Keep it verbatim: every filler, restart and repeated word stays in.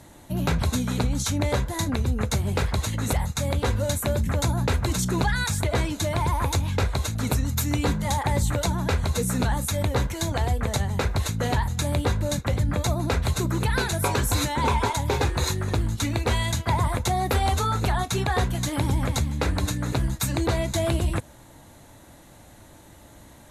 握りしめた見てうざってい法則をぶち壊していけ傷ついた足を休ませるくらいならだって一歩でもここから進め歪んだ風をかき分けて冷てい